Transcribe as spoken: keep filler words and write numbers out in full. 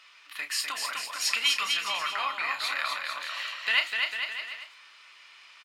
Textår. Skrik om det vardagliga, säger jag. Berätt, berätt, berätt.